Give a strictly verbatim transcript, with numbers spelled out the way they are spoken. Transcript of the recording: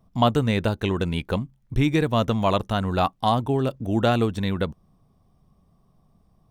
മതനേതാക്കളുടെ നീക്കം ഭീകരവാദം വളർത്താനുള്ള ആഗോള ഗൂഢാലോചനയുടെ